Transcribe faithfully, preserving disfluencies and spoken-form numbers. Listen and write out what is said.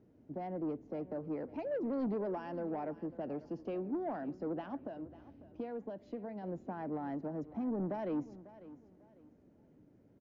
Vanity at stake, though, here. Penguins really do rely on their waterproof feathers to stay warm, so without them, Pierre was left shivering on the sidelines while his penguin buddies